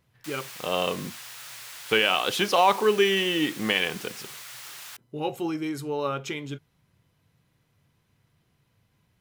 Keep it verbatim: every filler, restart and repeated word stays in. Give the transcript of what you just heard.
Yep. Um, so yeah, she's awkwardly mana intensive. Well, hopefully these will uh, change it.